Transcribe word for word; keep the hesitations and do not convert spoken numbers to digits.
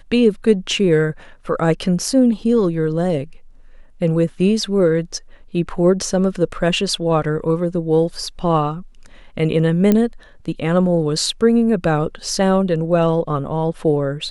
Be of good cheer, for I can soon heal your leg." And with these words he poured some of the precious water over the wolf's paw, and in a minute the animal was springing about, sound and well on all fours.